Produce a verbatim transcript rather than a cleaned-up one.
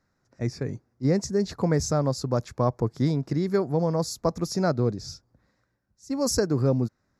É isso aí. E antes da gente começar nosso bate-papo aqui, incrível, vamos aos nossos patrocinadores. Se você é do ramo